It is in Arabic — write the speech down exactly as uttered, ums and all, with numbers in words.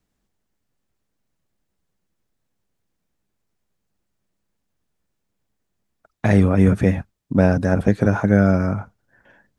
ايوه ايوه فاهم بقى، دي على فكرة حاجة